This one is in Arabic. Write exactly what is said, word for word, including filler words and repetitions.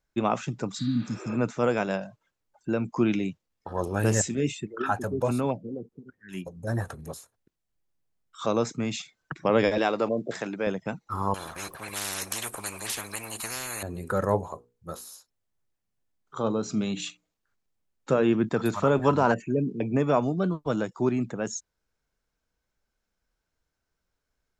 ما اعرفش انت مصمم تخليني اتفرج على افلام كوري ليه؟ والله بس ماشي لو انت شايف ان هتتبسط. هو حلو اتفرج عليه. صدقني هتتبسط. خلاص ماشي اتفرج عليه على ضمانتك، خلي بالك ها. اه، دي ريكومنديشن مني كده، يعني جربها بس. خلاص ماشي. طيب انت بتتفرج اتفرجت برضه على. على افلام اجنبي عموما ولا كوري انت بس؟